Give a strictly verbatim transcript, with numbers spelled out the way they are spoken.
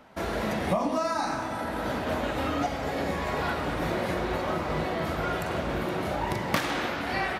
Vamos lá!